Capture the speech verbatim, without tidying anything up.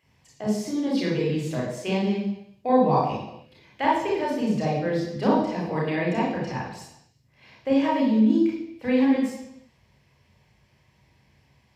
as soon as your baby starts standing or walking. That's because these diapers don't have ordinary diaper tabs. They have a unique three hundred